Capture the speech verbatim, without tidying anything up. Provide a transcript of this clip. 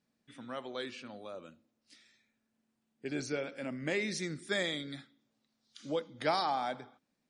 From Revelation eleven. It is a, an amazing thing what God